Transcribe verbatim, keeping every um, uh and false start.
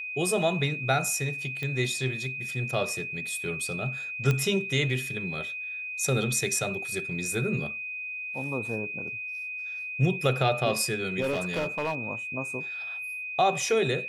O zaman ben, ben senin fikrini değiştirebilecek bir film tavsiye etmek istiyorum sana. The Thing diye bir film var. Sanırım seksen dokuz yapımı, izledin mi? Onu da seyretmedim. Mutlaka Y- tavsiye ediyorum İrfan Yaratıklar ya. falan mı var? Nasıl? Abi şöyle